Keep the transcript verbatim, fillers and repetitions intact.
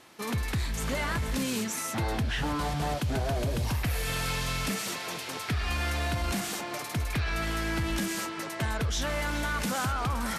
взгляд вниз. Оружие на пол.